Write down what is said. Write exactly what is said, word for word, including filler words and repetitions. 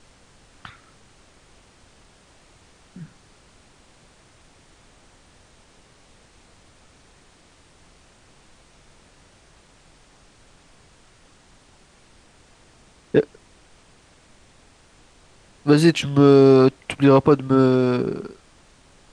Eh, Vas-y, tu me, t'oublieras pas de me,